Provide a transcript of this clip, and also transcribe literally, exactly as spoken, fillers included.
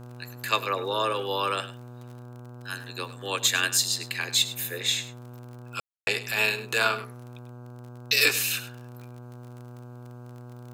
They can cover a lot of water and we've got more chances of catching fish. Okay, and um, if